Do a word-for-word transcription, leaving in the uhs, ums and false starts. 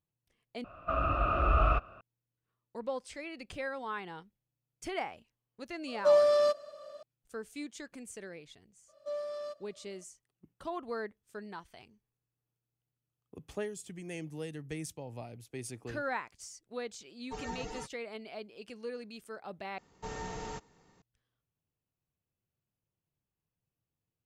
and were both traded to Carolina today, within the hour, for future considerations, which is code word for nothing. Players to be named later, baseball vibes, basically. Correct. Which you can make this trade, and, and it could literally be for a bag.